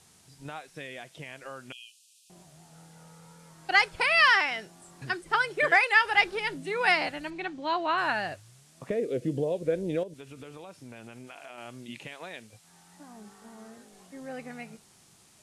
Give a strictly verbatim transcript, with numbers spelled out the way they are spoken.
not say I can or no. But I can't! I'm telling you right now that I can't do it, and I'm gonna blow up. Okay, if you blow up, then, you know, there's a, there's a lesson then, and um, you can't land. Oh, God. You're really gonna make